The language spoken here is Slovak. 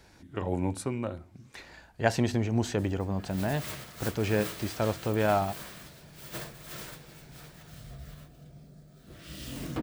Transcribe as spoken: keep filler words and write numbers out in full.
rovnocenné? Ja si myslím, že musia byť rovnocenné, pretože tí starostovia